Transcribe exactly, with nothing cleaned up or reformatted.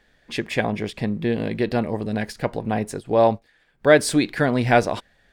chip challengers can do, get done over the next couple of nights as well. Brad Sweet currently has